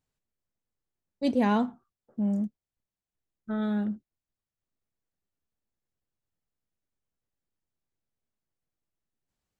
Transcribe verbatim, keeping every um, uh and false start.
微调，嗯嗯